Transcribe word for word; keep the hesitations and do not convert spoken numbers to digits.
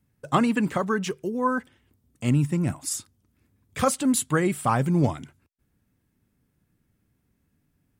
uneven coverage, or anything else. Custom Spray five in one.